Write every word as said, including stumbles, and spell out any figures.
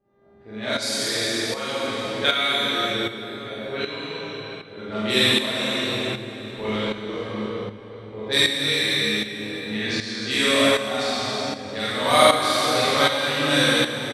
Tenía que bueno, pero también por el potente y el sentido además que acababa